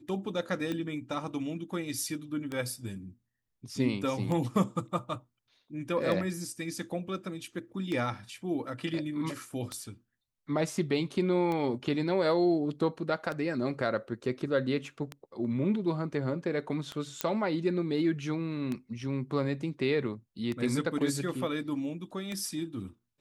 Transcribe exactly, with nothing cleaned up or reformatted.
topo da cadeia alimentar do mundo conhecido do universo dele. Sim, Então, sim. então é uma É, existência completamente peculiar, tipo, aquele é, nível de ma- força. mas se bem que, no, que ele não é o, o topo da cadeia, não, cara, porque aquilo ali é tipo, o mundo do Hunter x Hunter é como se fosse só uma ilha no meio de um, de um planeta inteiro, e tem Mas é muita por isso coisa que eu que. falei do mundo conhecido.